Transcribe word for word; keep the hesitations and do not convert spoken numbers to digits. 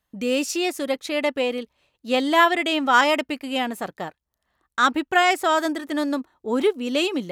ദേശീയ സുരക്ഷയുടെ പേരിൽ എല്ലാവരുടെയും വായടപ്പിക്കുകയാണ് സർക്കാർ. അഭിപ്രായ സ്വാതന്ത്ര്യത്തിനൊന്നും ഒരു വിലയുമില്ല.